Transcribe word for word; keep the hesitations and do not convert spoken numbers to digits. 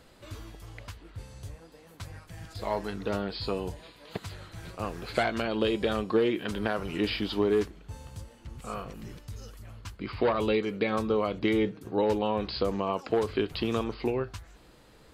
It's all been done. So um, the fat mat laid down great. I didn't have any issues with it. Um, before I laid it down though, I did roll on some uh, Por fifteen on the floor.